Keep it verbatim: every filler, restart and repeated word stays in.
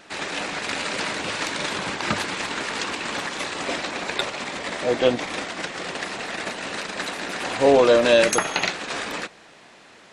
I've done a hole down there, but